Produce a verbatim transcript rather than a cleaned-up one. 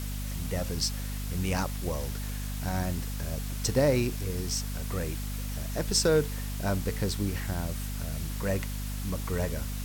endeavors in the app world. And uh, today is a great uh, episode um, because we have um, Greg McGregor